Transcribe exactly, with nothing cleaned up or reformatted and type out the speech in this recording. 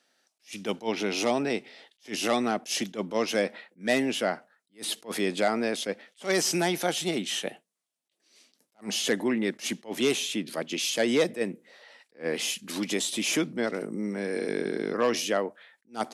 przy doborze żony, czy żona przy doborze męża jest powiedziane, że co jest najważniejsze. Tam szczególnie przypowieści dwadzieścia jeden, dwudziesty siódmy rozdział na